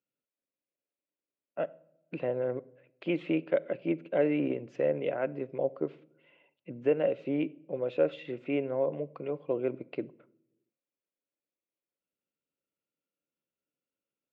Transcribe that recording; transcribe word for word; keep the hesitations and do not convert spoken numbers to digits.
أ لأن أكيد في ك أكيد أي إنسان يعدّي في موقف اتزنق فيه وما شافش فيه إن هو ممكن يخرج غير بالكدب.